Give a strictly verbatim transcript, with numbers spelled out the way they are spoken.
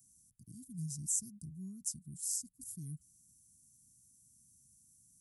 But even as he said the words, he grew sick with fear.